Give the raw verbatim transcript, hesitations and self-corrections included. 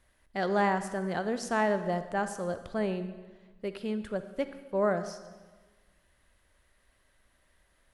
At last, on the other side of that desolate plain, they came to a thick forest.